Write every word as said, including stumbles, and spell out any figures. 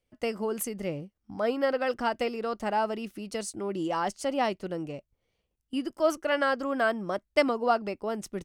ಖಾತೆಗ್ ಹೋಲ್ಸಿದ್ರೆ ಮೈನರ್‌ಗಳ್ ಖಾತೆಲಿರೋ ಥರಾವರಿ features ನೋಡಿ ಆಶ್ಚರ್ಯ ಆಯ್ತು ನಂಗೆ. ಇದ್ಕೋಸ್ಕರನಾದ್ರೂ ನಾನ್ ಮತ್ತೆ ಮಗುವಾಗ್ಬೇಕು ಅನ್ಸ್‌ಬಿಡ್ತು.